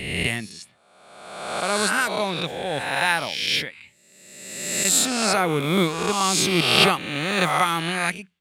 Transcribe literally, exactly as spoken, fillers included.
dentist. But I was not going to fall for that old trick. As soon as I would move, the monster would jump and found me like a